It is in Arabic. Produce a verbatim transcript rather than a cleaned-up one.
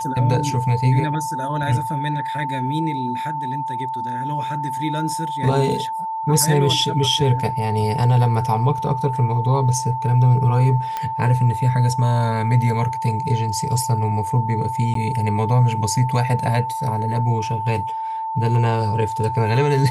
بس تبدأ الأول تشوف خلينا نتيجة. بس الأول عايز أفهم منك حاجة. مين الحد اللي أنت جبته ده؟ هل هو حد فريلانسر يعني والله شغال مع بص، هي حاله ولا مش شغال مش في شركة. شركة؟ يعني أنا لما اتعمقت أكتر في الموضوع، بس الكلام ده من قريب، عارف إن في حاجة اسمها ميديا ماركتينج ايجنسي أصلا، والمفروض بيبقى فيه، يعني الموضوع مش بسيط واحد قاعد في- على لابه وشغال. ده اللي أنا عرفته، لكن غالبا